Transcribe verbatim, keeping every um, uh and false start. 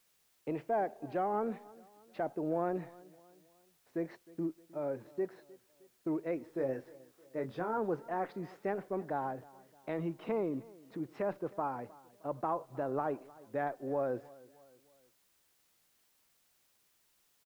In fact, John chapter one, six through, uh, six through eight says that John was actually sent from God, and he came to testify about the light that was